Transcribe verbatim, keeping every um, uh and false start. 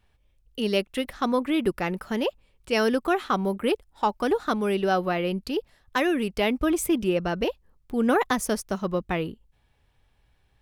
Electric সামগ্ৰীৰ দোকানখনে তেওঁলোকৰ সামগ্ৰীত সকলো সামৰি লোৱা ৱাৰেণ্টি আৰু ৰিটাৰ্ণ পলিচি দিয়ে বাবে পুনৰ আশ্বস্ত হ'ব পাৰি।